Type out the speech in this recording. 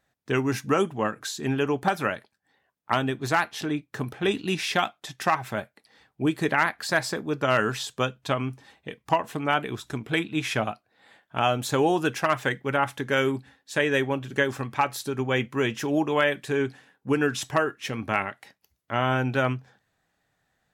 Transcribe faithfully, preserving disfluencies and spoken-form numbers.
there was roadworks in Little Petherick, and it was actually completely shut to traffic. We could access it with ours, but um, it, apart from that, it was completely shut. Um, so all the traffic would have to go, say they wanted to go from Padstow to Wade Bridge all the way out to Winard's Perch and back. And um,